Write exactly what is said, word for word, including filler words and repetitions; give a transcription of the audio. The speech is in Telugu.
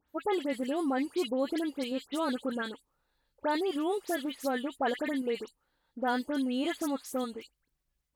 హోటల్ గదిలో మంచి భోజనం చెయ్యొచ్చు అనుకున్నాను, కానీ రూమ్ సర్వీస్ వాళ్ళు పలకడం లేదు. దాంతో నీరసం వస్తోంది.